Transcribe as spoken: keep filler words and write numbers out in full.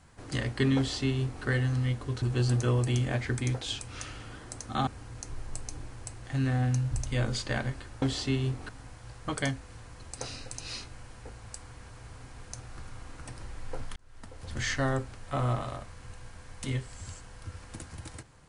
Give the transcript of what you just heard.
Yeah, G N U C greater than or equal to visibility attributes. Um, and then, yeah, the static. G N U C, okay. So sharp, uh, if